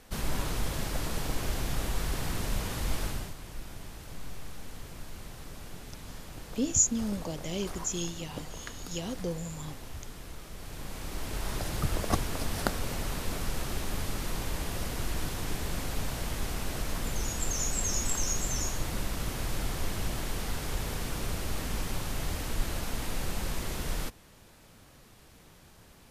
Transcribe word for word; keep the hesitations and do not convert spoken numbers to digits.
Песня «Угадай, где я». Я дома.